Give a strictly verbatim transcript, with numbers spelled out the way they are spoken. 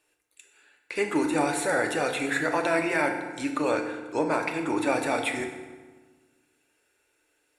天主教塞尔教区是澳大利亚一个罗马天主教教区。